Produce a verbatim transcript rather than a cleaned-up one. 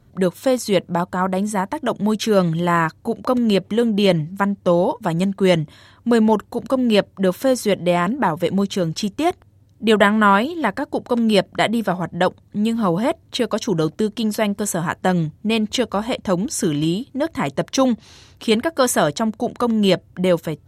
được phê duyệt báo cáo đánh giá tác động môi trường là cụm công nghiệp Lương Điền, Văn Tố và Nhân Quyền. mười một cụm công nghiệp được phê duyệt đề án bảo vệ môi trường chi tiết. Điều đáng nói là các cụm công nghiệp đã đi vào hoạt động nhưng hầu hết chưa có chủ đầu tư kinh doanh cơ sở hạ tầng nên chưa có hệ thống xử lý nước thải tập trung, khiến các cơ sở trong cụm công nghiệp đều phải